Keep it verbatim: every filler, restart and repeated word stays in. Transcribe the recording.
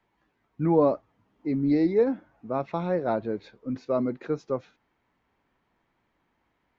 Nur Emilie war verheiratet, und zwar mit Christoph.